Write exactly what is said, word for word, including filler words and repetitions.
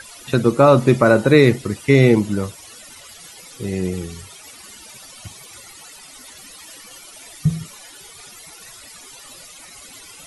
haya tocado T para tres, por ejemplo. Eh,